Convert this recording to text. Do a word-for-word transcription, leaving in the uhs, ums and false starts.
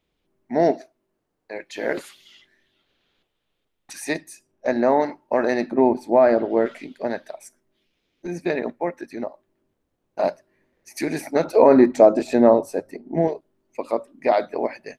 move their chairs to sit alone or in groups while working on a task. This is very important, you know, that students not only traditional setting, مو فقط قاعدة واحدة